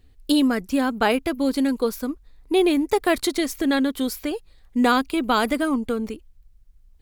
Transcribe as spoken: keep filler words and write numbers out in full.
ఈ మధ్య బయట భోజనం కోసం నేను ఎంత ఖర్చు చేస్తున్నానో చూస్తే నాకే బాధగా ఉంటోంది.